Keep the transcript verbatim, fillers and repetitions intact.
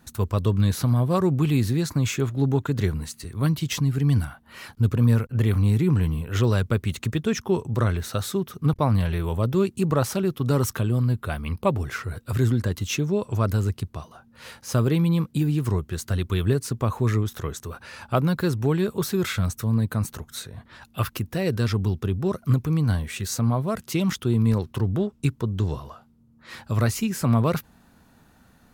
Подобные самовару были известны еще в глубокой древности, в античные времена. Например, древние римляне, желая попить кипяточку, брали сосуд, наполняли его водой и бросали туда раскаленный камень, побольше, в результате чего вода закипала. Со временем и в Европе стали появляться похожие устройства, однако с более усовершенствованной конструкцией. А в Китае даже был прибор, напоминающий самовар тем, что имел трубу и поддувало. В России самовар